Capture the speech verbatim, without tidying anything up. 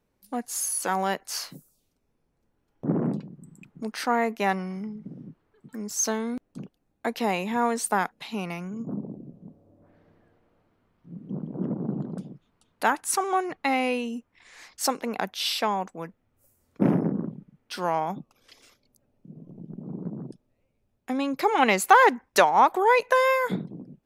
Let's sell it. We'll try again. And so... Okay, how is that painting? That's someone a... something a child would draw. I mean, come on, is that a dog right there?